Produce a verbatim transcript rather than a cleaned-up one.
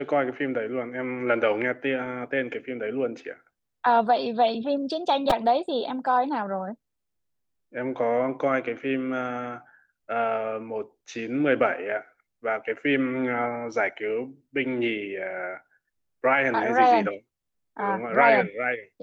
Tôi coi cái phim đấy luôn, em lần đầu nghe tia- tên cái phim đấy luôn chị ạ. À, vậy vậy phim chiến tranh dạng đấy thì em coi nào rồi? Em có coi cái phim uh, một chín một bảy ạ, và cái phim ờ, giải cứu binh nhì ờ, Ryan À, hay gì gì Ryan. đó. Đúng À, rồi, Ryan, Ryan. Ryan.